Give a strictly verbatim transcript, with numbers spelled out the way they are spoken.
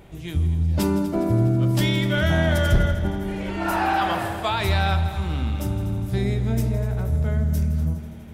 You, a fever, I'm a fire, mm. fever, yeah.